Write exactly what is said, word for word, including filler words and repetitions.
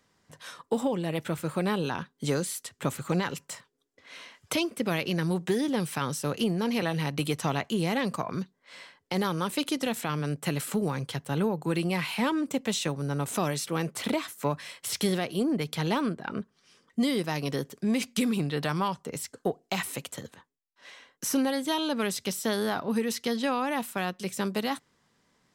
och hålla det professionella just professionellt. Tänk dig bara innan mobilen fanns och innan hela den här digitala eran kom. En annan fick ju dra fram en telefonkatalog och ringa hem till personen och föreslå en träff och skriva in det i kalendern. Nu är vägen dit mycket mindre dramatisk och effektiv. Så när det gäller vad du ska säga och hur du ska göra för att liksom berätta